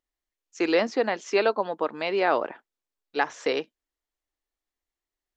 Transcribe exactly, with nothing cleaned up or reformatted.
Silencio en el cielo como por media hora. La C.